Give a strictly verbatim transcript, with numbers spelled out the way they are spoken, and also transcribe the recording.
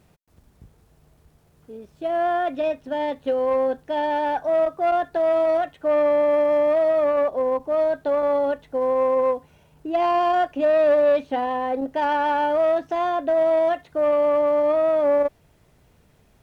Все детство тетка у куточку, у куточку, як вишенька у садочку.